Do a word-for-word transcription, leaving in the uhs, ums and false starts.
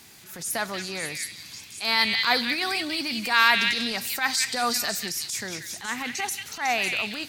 for several years. And I really needed God to give me a fresh dose of his truth. And I had just prayed a week